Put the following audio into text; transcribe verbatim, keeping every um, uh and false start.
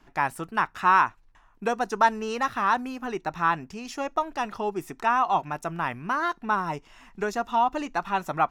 การทรุดหนักค่ะโดยปัจจุบันนี้นะคะมีผลิตภัณฑ์ที่ช่วยป้องกันโควิด สิบเก้า ออกมาจำหน่ายมากมายโดยเฉพาะผลิตภัณฑ์สำหรับ